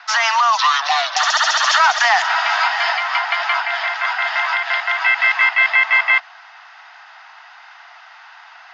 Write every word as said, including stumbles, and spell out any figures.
J-Mo. Drop that.